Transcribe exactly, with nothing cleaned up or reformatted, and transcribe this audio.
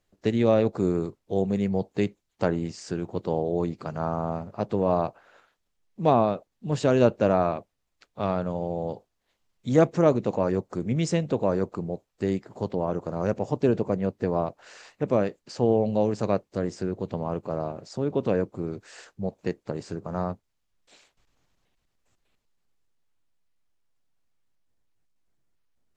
バッテリーはよく多めに持って行ったりすること多いかな。あとは、まあ、もしあれだったら、あの、イヤープラグとかはよく、耳栓とかはよく持っていくことはあるかな。やっぱホテルとかによっては、やっぱり騒音がうるさかったりすることもあるから、そういうことはよく持ってったりするかな。